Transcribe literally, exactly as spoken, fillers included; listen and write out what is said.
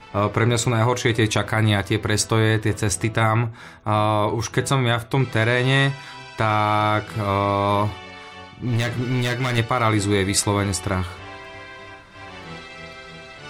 Pre mňa sú najhoršie tie čakania, tie prestoje, tie cesty tam. Už keď som ja v tom teréne, tak nejak, nejak ma neparalizuje vyslovene strach.